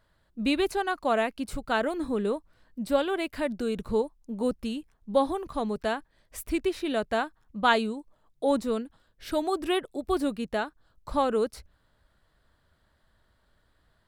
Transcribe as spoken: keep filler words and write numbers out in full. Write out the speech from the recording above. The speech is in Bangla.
বিবেচনা করা কিছু কারণ হল জলরেখার দৈর্ঘ্য, গতি, বহন ক্ষমতা, স্থিতিশীলতা, বায়ু, ওজন, সমুদ্রের উপযোগিতা, খরচ।